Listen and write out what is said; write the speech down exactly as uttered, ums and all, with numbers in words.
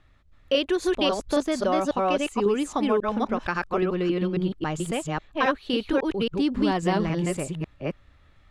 এইটো স্পষ্ট যে দৰ্শকে চিঞৰি সমৰ্থন প্ৰকাশ কৰিবলৈ ইংগিত পাইছে আৰু সেইটো অতি ভুৱা যেন লাগিছে।